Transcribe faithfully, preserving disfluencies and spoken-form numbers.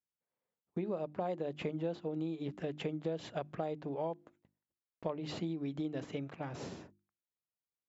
We will apply the changes only if the changes apply to all policies within the same class.